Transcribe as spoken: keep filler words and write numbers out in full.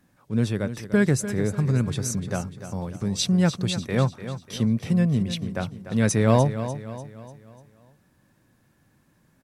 오늘 저희가 오늘 특별 게스트, 게스트 한 분을 모셨습니다. 어, 이분 심리학도시인데요. 김태년님이십니다. 안녕하세요. 안녕하세요.